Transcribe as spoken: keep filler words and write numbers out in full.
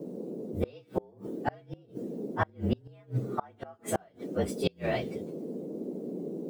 Therefore, only aluminium hydroxide was generated.